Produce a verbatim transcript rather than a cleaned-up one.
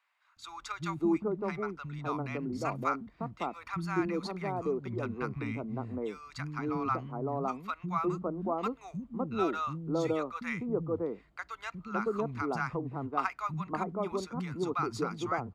Dù chơi cho vui hay mang tâm lý đỏ đen sát phạt thì người tham gia đều sẽ bị ảnh hưởng tinh thần nặng nề như trạng thái lo lắng, hưng phấn quá mức, mất ngủ, lờ đờ, suy nhược cơ thể. Cách tốt nhất là không tham gia, mà hãy coi World Cup như một sự kiện giúp bạn xả stress.